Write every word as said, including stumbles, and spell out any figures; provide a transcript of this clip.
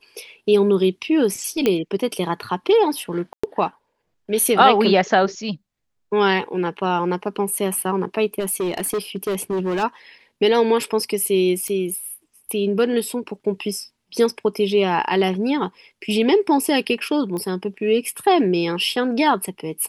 Et on aurait pu aussi les peut-être les rattraper hein, sur le coup, quoi. Mais c'est vrai ah oui, il que... y a ça aussi. Ouais, on n'a pas, on n'a pas pensé à ça, on n'a pas été assez, assez futé à ce niveau-là. Mais là, au moins, je pense que c'est, c'est, c'est une bonne leçon pour qu'on puisse bien se protéger à, à l'avenir. Puis j'ai même pensé à quelque chose, bon, c'est un peu plus extrême, mais un chien de garde, ça peut être